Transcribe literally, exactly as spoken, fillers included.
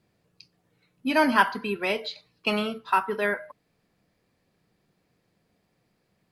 You don't have to be rich, skinny, popular,